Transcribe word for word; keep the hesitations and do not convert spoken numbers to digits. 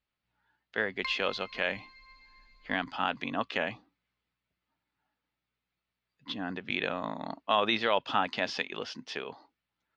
Very good shows. Okay. Here on Podbean. Okay. John DeVito. Oh, these are all podcasts that you listen to.